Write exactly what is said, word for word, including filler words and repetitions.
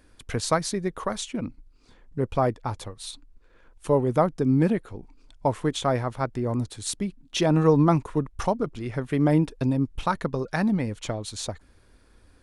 Precisely the question, replied Athos, for without the miracle of which I have had the honour to speak, General Monk would probably have remained an implacable enemy of Charles the Second.